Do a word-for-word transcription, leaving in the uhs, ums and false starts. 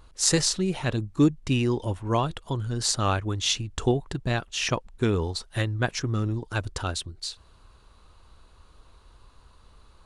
Cecily had a good deal of right on her side when she talked about shop girls and matrimonial advertisements.